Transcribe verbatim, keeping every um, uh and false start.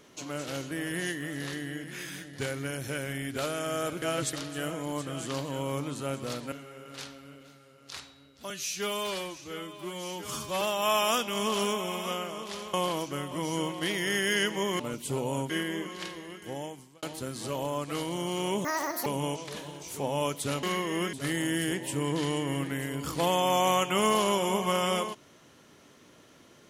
مالی دل حیدر گشنگون زول زدن پاشو بگو خانوم بگو میمون تو بی قوت زانو فاطمه میتونی خانومم